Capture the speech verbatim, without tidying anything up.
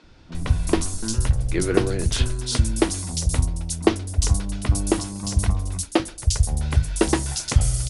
Give it a rinse.